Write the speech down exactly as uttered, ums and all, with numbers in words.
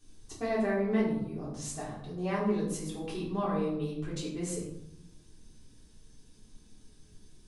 We're very many, you understand, and the ambulances will keep Maury and me pretty busy.